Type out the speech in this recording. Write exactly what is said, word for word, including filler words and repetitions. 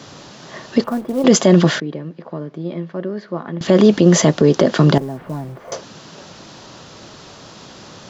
We continue to stand for freedom, equality, and for those who are unfairly being separated from their loved ones.